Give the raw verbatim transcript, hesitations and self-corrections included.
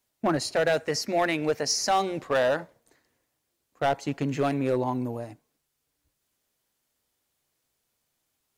I want to start out this morning with a sung prayer. Perhaps you can join me along the way.